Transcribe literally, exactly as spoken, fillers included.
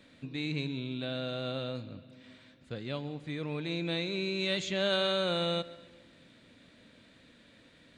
به الله فيغفر لمن يشاء